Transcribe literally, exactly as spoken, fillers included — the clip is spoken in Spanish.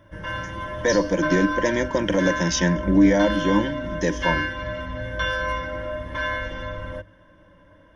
pero perdió el premio contra la canción We Are Young de Fun.